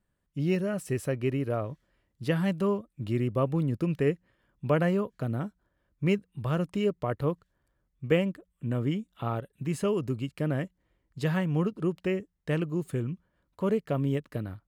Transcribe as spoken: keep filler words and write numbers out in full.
ᱤᱭᱮᱨᱟ ᱥᱮᱥᱟᱜᱤᱨᱤ ᱨᱟᱣ, ᱡᱟᱦᱟᱸᱭ ᱫᱚ ᱜᱤᱨᱤ ᱵᱟᱹᱵᱩ ᱧᱩᱛᱩᱢ ᱛᱮ ᱵᱟᱰᱟᱭᱚᱜ ᱠᱟᱱᱟ, ᱢᱤᱫ ᱵᱷᱟᱨᱚᱛᱤᱭᱚ ᱯᱟᱴᱷᱚᱠ, ᱵᱮᱝᱜᱼᱱᱟᱣᱤ ᱟᱨ ᱫᱤᱥᱟᱹᱩᱫᱩᱜᱤᱡ ᱠᱟᱱᱟᱭ ᱡᱟᱦᱟᱸᱭ ᱢᱩᱲᱩᱫ ᱨᱩᱯ ᱛᱮ ᱛᱮᱞᱮᱜᱩ ᱯᱷᱤᱞᱢ ᱠᱚᱨᱮ ᱠᱟᱹᱢᱤ ᱮᱫ ᱠᱟᱱᱟ ᱾